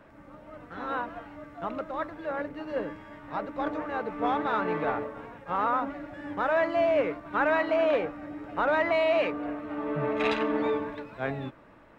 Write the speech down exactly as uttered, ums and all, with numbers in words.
நம்ம தோட்டத்துல விளைஞ்சது அது குறைச்ச முடியாது. போமா நீங்க. மரவள்ளி மரவள்ளி மரவள்ளி